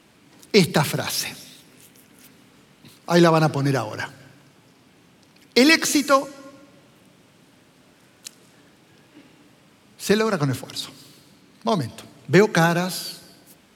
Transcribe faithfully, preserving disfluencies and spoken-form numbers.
esta frase. Ahí la van a poner ahora. El éxito se logra con esfuerzo. Momento. Veo caras,